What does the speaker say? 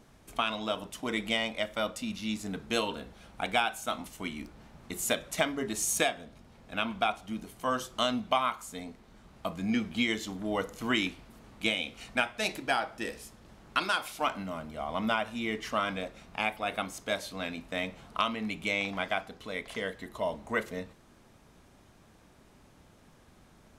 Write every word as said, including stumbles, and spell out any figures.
Final Level Twitter gang, F L T G's in the building. I got something for you. It's September the seventh, and I'm about to do the first unboxing of the new Gears of War three game. Now think about this. I'm not fronting on y'all. I'm not here trying to act like I'm special or anything. I'm in the game. I got to play a character called Griffin.